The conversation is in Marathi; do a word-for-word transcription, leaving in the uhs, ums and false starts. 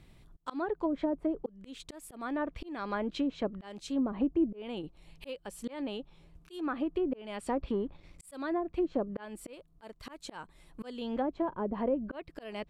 अमरकोशाचे उद्दिष्ट समानार्थी नामांची शब्दांची माहिती देणे हे असल्याने ती माहिती देण्यासाठी समानार्थी शब्दांचे अर्थाच्या व लिंगाच्या आधारे गट करण्यात